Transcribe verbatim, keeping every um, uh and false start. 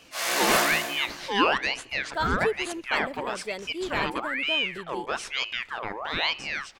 కాంచీపురం పల్లవ రాజ్యానికి రాజధానిగా ఉండింది.